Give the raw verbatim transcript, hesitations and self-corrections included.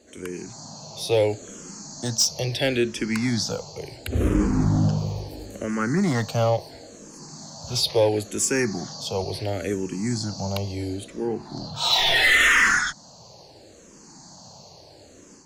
activated. So it's intended to be used that way. On my mini account, this spell was disabled, so I was not able to use it when I used Whirlpool.